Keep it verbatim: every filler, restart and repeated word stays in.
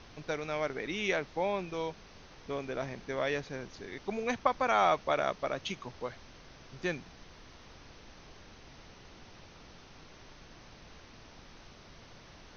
montar una barbería al fondo, donde la gente vaya a hacer, como un spa para, para, para chicos, pues, ¿entiendes?